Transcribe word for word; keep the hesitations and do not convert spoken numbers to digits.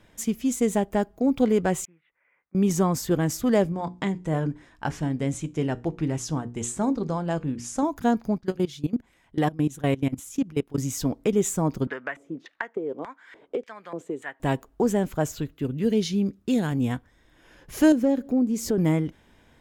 intensifie ses attaques contre les Bassiges, misant sur un soulèvement interne afin d'inciter la population à descendre dans la rue sans crainte contre le régime. L'armée israélienne cible les positions et les centres de Bassij à Téhéran, étendant ses attaques aux infrastructures du régime iranien. Feu vert conditionnel.